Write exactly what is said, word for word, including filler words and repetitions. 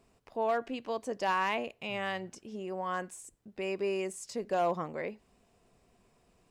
poor people to die, and he wants babies to go hungry.